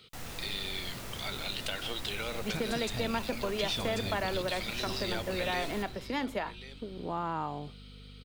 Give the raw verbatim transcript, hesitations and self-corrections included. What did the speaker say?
al literal soltero de repente... Diciéndole qué más se podía hacer para lograr que Trump se mantuviera en la presidencia. Wow.